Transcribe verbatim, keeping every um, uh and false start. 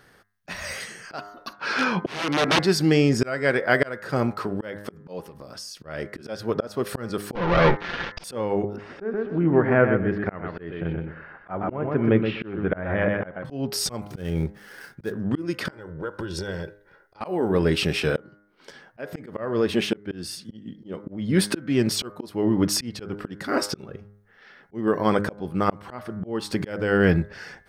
Well, that just means that I got to I got to come correct for both of us, right? Because that's what that's what friends are for, right? So since we were having this conversation, I wanted to make sure that I had I pulled something that really kind of represent our relationship. I think of our relationship as, you know, we used to be in circles where we would see each other pretty constantly. We were on a couple of nonprofit boards together, and